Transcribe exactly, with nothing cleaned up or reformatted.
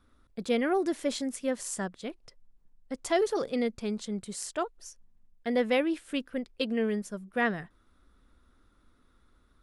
a general deficiency of subject, a total inattention to stops, and a very frequent ignorance of grammar.